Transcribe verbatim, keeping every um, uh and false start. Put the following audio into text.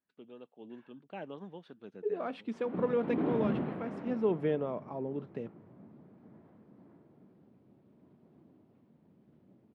problema na coluna, problema... cara, nós não vamos ser do planeta Terra. Eu acho que isso é um problema tecnológico que vai se resolvendo ao, ao longo do tempo.